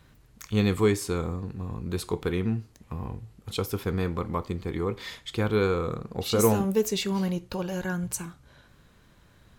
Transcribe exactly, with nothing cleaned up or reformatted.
E nevoie să descoperim această femeie, bărbat interior și chiar oferă... Și să învețe și oamenii toleranța.